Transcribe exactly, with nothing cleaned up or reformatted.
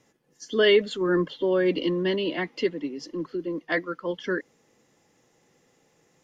Slaves were employed in many activities, including agriculture.